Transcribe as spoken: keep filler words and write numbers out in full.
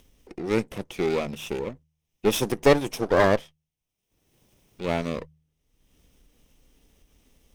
renk katıyor yani şeye. Yaşadıkları da çok ağır. Yani